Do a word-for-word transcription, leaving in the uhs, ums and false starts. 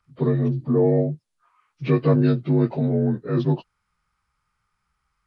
Por ejemplo, yo también tuve como un Xbox